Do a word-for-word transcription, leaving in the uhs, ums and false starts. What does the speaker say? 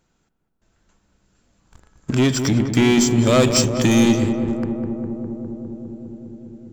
Детские песни а четыре.